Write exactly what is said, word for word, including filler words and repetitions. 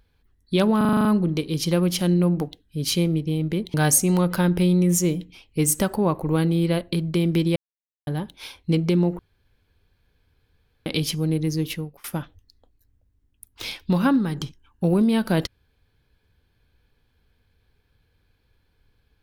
Yawangudde ekirabo kya Nobel eky'emirembe ng'asiimwa kampeyini ze ezitakoowa kulwanirira eddembe ly'abalala ne demokulasiya ekibonerezo ky'okufa. Muhammad ow'emyaka